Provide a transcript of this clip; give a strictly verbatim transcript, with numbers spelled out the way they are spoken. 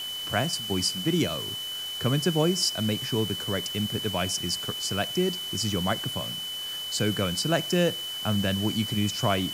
Press voice and video. Come into voice and make sure the correct input device is selected. This is your microphone. So go and select it, and then what you can do is try